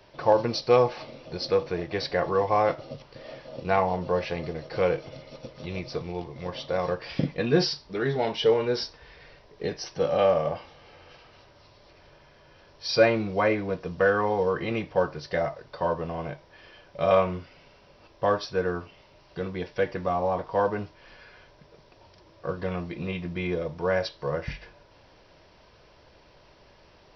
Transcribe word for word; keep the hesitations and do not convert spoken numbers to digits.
carbon stuff, the stuff that I guess got real hot. Now on brush ain't gonna cut it. You need something a little bit more stouter. And this, the reason why I'm showing this, it's the uh, same way with the barrel or any part that's got carbon on it. Um, parts that are going to be affected by a lot of carbon are going to be, need to be uh, brass brushed.